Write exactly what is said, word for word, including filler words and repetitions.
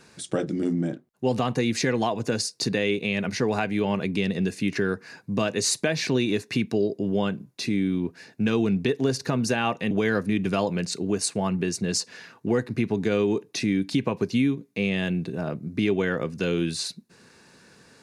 spread the movement. Well, Dante, you've shared a lot with us today, and I'm sure we'll have you on again in the future, but especially if people want to know when BitList comes out and aware of new developments with Swan Business, where can people go to keep up with you and uh, be aware of those